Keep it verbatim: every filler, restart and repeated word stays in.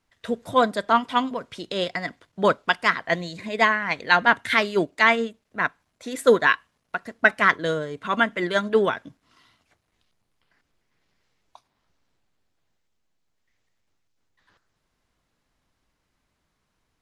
ทุกคนจะต้องท่องบท พี เอ อันเนี้ยบทประกาศอันนี้ให้ได้แล้วแบบใครอยู่ใกล้แบบที่สุดอะประประกาศเลยเพราะมันเป็นเรื่องด่วน